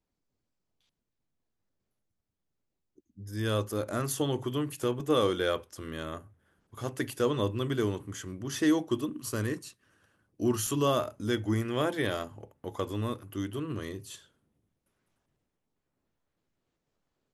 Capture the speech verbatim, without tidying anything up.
Ya da en son okuduğum kitabı da öyle yaptım ya. Bak, hatta kitabın adını bile unutmuşum. Bu şeyi okudun mu sen hiç? Ursula Le Guin var ya, o o kadını duydun mu hiç?